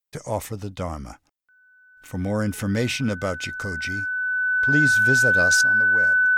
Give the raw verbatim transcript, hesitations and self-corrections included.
to offer the Dharma. For more information about Jikoji, please visit us on the web